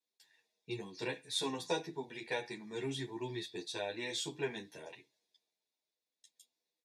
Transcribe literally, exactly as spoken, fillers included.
Inoltre sono stati pubblicati numerosi volumi speciali e supplementari.